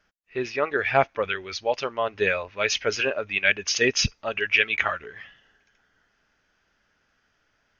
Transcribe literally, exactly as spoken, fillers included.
His younger half-brother was Walter Mondale, Vice President of the United States under Jimmy Carter.